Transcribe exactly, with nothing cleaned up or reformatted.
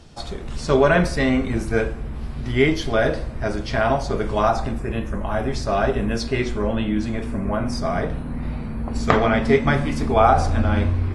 So what I'm saying is that the H-lead has a channel so the glass can fit in from either side. In this case, we're only using it from one side. So when I take my piece of glass and I